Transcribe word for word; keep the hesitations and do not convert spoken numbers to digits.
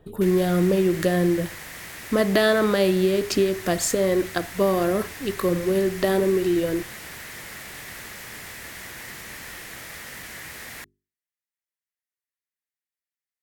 Kunyango me Uganda ma dano ma iye tye pacen aboro i kom wel dano milion.